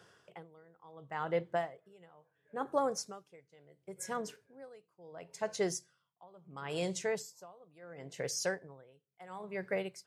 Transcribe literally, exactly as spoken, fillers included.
and learn all about it. But, you know, not blowing smoke here, Jim. It, it sounds really cool, like touches all of my interests, all of your interests, certainly, and all of your great experience.